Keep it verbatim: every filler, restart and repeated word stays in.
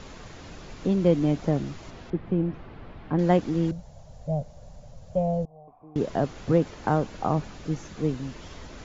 in the near term, it seems unlikely that there will be a breakout of this range.